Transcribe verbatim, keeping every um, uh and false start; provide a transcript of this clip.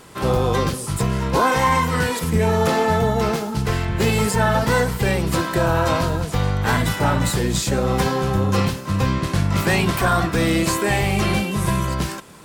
Whatever is pure, these are the things of God, and promises sure. Think on these things.